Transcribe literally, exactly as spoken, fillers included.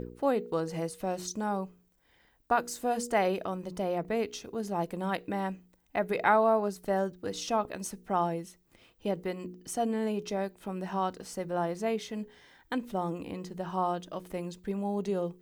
for it was his first snow. Buck's first day on the Daya beach was like a nightmare. Every hour was filled with shock and surprise. He had been suddenly jerked from the heart of civilization and flung into the heart of things primordial.